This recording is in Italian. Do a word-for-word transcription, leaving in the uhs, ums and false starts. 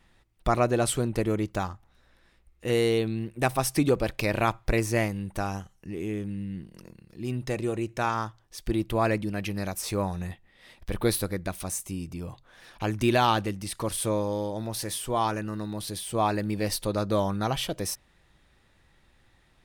parla della sua interiorità. E dà fastidio perché rappresenta ehm, l'interiorità spirituale di una generazione. È per questo che dà fastidio. Al di là del discorso omosessuale, non omosessuale, mi vesto da donna, lasciate stare.